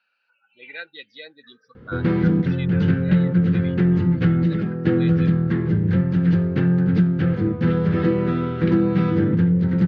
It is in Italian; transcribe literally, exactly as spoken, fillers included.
Le grandi aziende di informatica possiedono migliaia di brevetti per proteggere